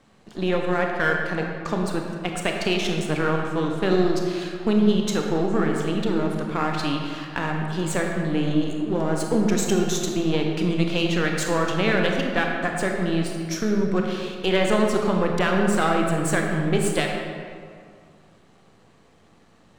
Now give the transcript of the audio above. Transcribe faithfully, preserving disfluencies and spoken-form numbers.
Leo Varadkar kind of comes with expectations that are unfulfilled. When he took over as leader of the party, um, he certainly was understood to be a communicator extraordinaire, and I think that, that certainly is true, but it has also come with downsides and certain missteps.